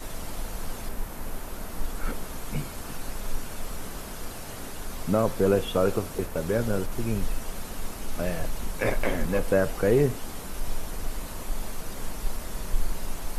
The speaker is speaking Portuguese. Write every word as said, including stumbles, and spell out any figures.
Não, pela história que eu fiquei sabendo, era o seguinte. É, nessa época aí,